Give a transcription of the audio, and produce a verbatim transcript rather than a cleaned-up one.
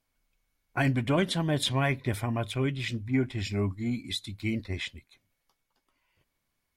Ein bedeutsamer Zweig der pharmazeutischen Biotechnologie ist die Gentechnik.